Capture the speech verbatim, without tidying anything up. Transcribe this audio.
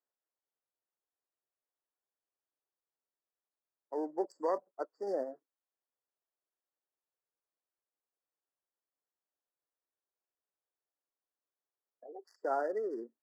और वो बुक्स बहुत अच्छी हैं। शायरी